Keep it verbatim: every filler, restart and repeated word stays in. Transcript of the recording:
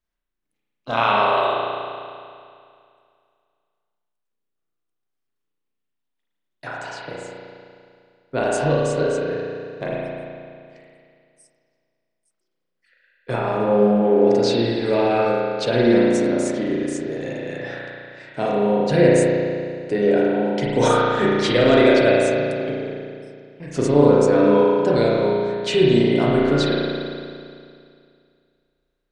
ああ、いや、確かにそう。まあ、そう、そうですよね。はい。いや、あの、私はジャイアンツが好きでですね、あの、ジャイアンツって、あの、結構嫌われがちなんですよ。そう、そうなんですよ。あの、多分あの、球技あんまり詳しく